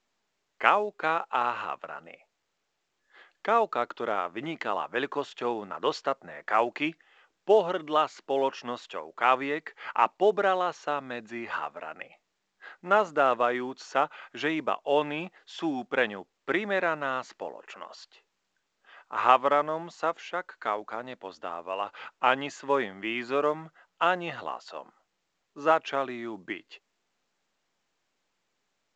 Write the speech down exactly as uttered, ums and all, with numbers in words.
Kávka a havrany. Kávka, ktorá vynikala veľkosťou nad ostatné kávky, pohrdla spoločnosťou kaviek a pobrala sa medzi havrany. Nazdávajúc sa, že iba oni sú pre ňu primeraná spoločnosť. Havranom sa však kávka nepozdávala ani svojim výzorom, ani hlasom. Začali ju biť.